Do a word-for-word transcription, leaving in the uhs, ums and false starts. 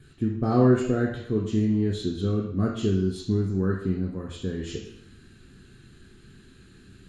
To Power's practical genius is owed much of the smooth working of our station.